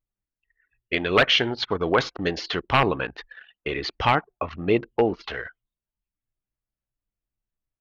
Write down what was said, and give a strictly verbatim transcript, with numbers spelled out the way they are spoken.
In elections for the Westminster Parliament, it is part of Mid Ulster.